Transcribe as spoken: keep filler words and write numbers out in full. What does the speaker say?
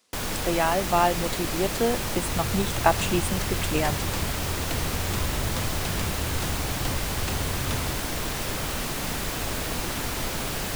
Realwahl-Motivierte ist noch nicht abschließend geklärt.